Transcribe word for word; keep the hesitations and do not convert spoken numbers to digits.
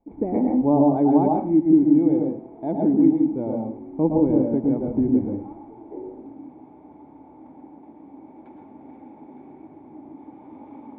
Well, I watch you two do it every week, so hopefully I've picked up a few things.